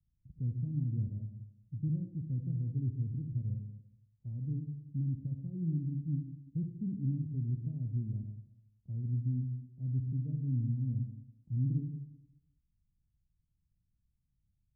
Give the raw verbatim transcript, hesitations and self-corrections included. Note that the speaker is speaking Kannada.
ಕೆಲಸ ಮಾಡ್ಯಾರ, ಗಿರಾಕಿ ಸಹಿತ ಹೋಗಲಿ ಹೋದ್ರು ಖರೆ. ಆದರೂ ನಮ್ಮ ಸಫಾಯಿ ಮಂದಿಗೆ ಹೆಚ್ಚಿನ ಇನಾಮ್ ಕೊಡ್ಲಿಕ್ಕೆ ಆಗಲಿಲ್ಲ. ಅವರಿಗೆ ಅದು ಸಿಗೋದು ನ್ಯಾಯ ಅಂದರು.